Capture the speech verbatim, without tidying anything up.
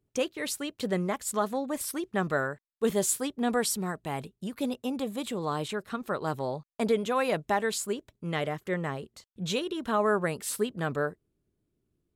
Take your sleep to the next level with Sleep Number. With a Sleep Number smart bed, you can individualize your comfort level and enjoy a better sleep night after night. J D Power ranks Sleep Number